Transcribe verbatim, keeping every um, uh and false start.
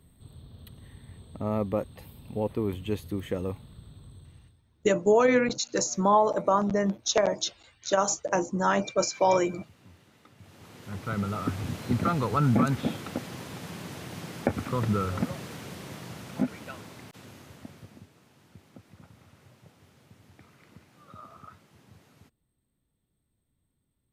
uh, but water was just too shallow. The boy reached the small, abandoned church just as night was falling. I climb a lot. In front got one branch across the...